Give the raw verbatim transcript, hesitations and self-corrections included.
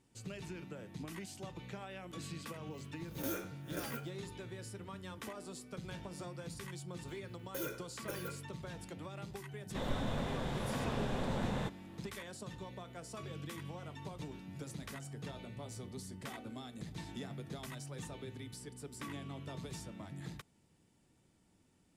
Nedzirdēt, man viss labi kājām, es izvēlos dievēt. Jā, ja izdevies ar maņām pazust, tad nepazaudēsim vismaz vienu maņu to sajust, tāpēc, kad varam būt priecīgi, tikai esot kopā kā sabiedrību varam pagūt. Tas nekas, ka kādam pazudusi kāda maņa. Jā, bet galvenais, lai sabiedrības sirdsapziņai nav tā besamaņa.